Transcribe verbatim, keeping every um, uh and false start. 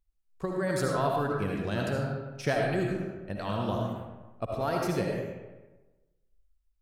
Programs are offered in Atlanta, Chattanooga, and online. Apply today.